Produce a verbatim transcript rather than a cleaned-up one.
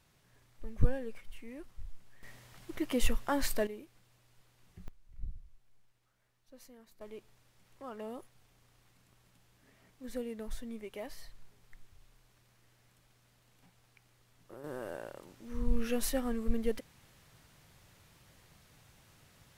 Donc voilà l'écriture. Vous cliquez sur installer. Ça c'est installé. Voilà. Vous allez dans Sony Vegas. Euh, vous j'insère un nouveau médiathèque.